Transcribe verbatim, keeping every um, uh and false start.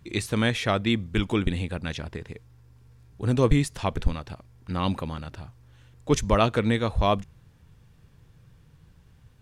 اس سمے شادی بالکل بھی نہیں کرنا چاہتے تھے. انہیں تو ابھی استھاپت ہونا تھا, نام کمانا تھا, کچھ بڑا کرنے کا خواب